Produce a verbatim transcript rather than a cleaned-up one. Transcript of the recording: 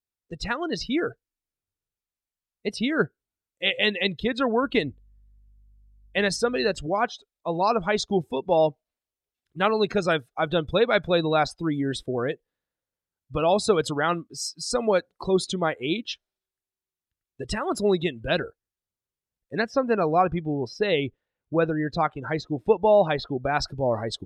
The talent is here. It's here. And, and, and kids are working. And as somebody that's watched a lot of high school football, not only because I've I've done play-by-play the last three years for it, but also it's around somewhat close to my age, the talent's only getting better. And that's something a lot of people will say, whether you're talking high school football, high school basketball, or high school